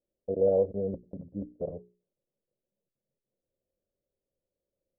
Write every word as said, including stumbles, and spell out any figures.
allow him to do so.